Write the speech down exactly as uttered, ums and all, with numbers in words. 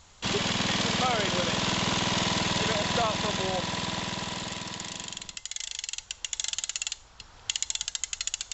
Keep mowing with it. See if it'll start from warm.